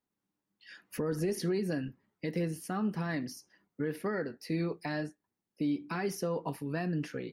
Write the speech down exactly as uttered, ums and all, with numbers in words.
For this reason, it is sometimes referred to as the Isle of Vementry.